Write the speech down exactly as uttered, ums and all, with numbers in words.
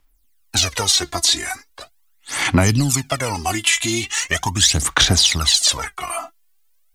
Zeptal se pacient. Najednou vypadal maličký, jako by se v křesle zcvekl.